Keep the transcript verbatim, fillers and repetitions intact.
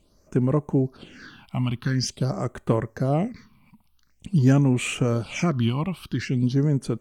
W tym roku amerykańska aktorka Janusz Habior w tysiąc dziewięćset